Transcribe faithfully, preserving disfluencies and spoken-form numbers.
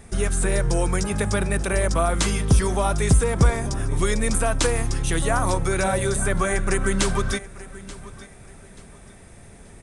Є все, бо мені тепер не треба відчувати себе винним за те, що я обираю себе і припиню бути